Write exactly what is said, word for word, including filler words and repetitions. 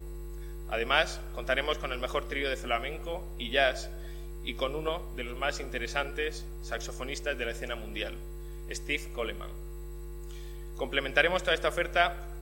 Además, contaremos con el mejor trío de flamenco y jazz y con uno de los más interesantes saxofonistas de la escena mundial, Steve Coleman. Complementaremos toda esta oferta